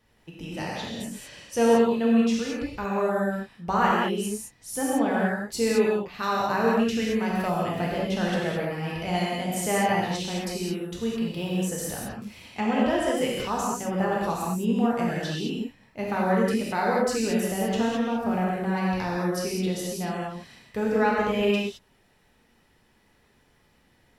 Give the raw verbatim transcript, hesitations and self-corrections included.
these actions. So, you know, we treat our bodies similar to how I would be treating my phone if I didn't charge it every night, and instead I just try to tweak and game the system. And what it does is it costs, and that would cost me more energy. If I were to, do, if I were to, instead of charging my phone every night, I were to just, you know, go throughout the day,